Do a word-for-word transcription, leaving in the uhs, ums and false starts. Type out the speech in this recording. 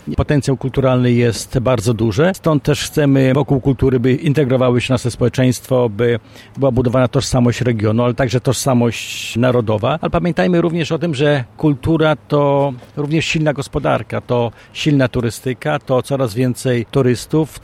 Potencjał kulturalny jest bardzo duży, stąd też chcemy wokół kultury, by integrowały się nasze społeczeństwo, by była budowana tożsamość regionu, ale także tożsamość narodowa. Ale pamiętajmy również o tym, że kultura to również silna gospodarka, to silna turystyka, to coraz więcej turystów,